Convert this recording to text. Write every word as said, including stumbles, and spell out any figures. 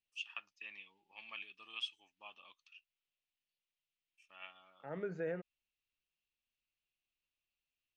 مش حد تاني، وهم اللي يقدروا يثقوا في بعض اكتر. ف عامل زي هنا